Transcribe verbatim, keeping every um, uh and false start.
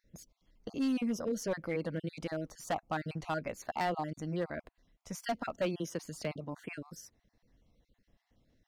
The E U has also agreed on a new deal to set binding targets for airlines in Europe to step up their use of sustainable fuels.